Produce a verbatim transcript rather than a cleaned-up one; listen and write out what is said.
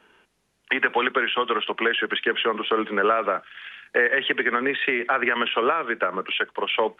είτε πολύ περισσότερο στο πλαίσιο επισκέψεων του σε όλη την Ελλάδα, έχει επικοινωνήσει αδιαμεσολάβητα με τους εκπροσώπους